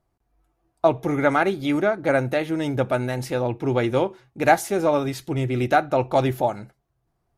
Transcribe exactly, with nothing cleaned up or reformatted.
El programari lliure garanteix una independència del proveïdor gràcies a la disponibilitat del codi font.